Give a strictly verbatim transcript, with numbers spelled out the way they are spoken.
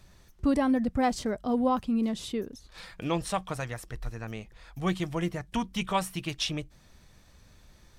Put under the pressure of walking in your shoes. Non so cosa vi aspettate da me. Voi che volete a tutti i costi che ci mettiate